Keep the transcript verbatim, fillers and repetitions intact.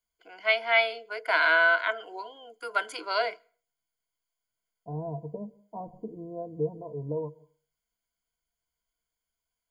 hay hay với cả ăn uống tư vấn chị với. À ok, à, chị đến Hà Nội lâu không?